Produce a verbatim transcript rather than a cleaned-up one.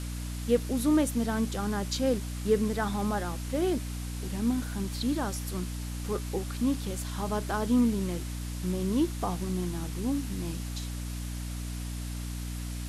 եւ ուզում ես նրան ճանաչել եւ նրա համար ապրել, ուրեմն խնդրիր Աստծուն, որ օգնի քեզ հավատարիմ լինել մենիկ պահ ունենալու մեջ։